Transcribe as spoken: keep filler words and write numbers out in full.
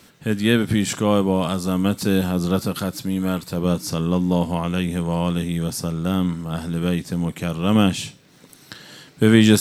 هدیه به پیشگاه با عظمت حضرت ختمی مرتبت صلی الله علیه و آله و سلم، اهل بیت مکرمش، به ویژه